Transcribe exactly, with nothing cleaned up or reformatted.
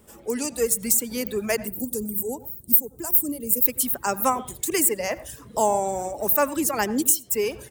Au lieu d'essayer de mettre des groupes de niveau, il faut plafonner les effectifs à vingt pour tous les élèves en, en favorisant la mixité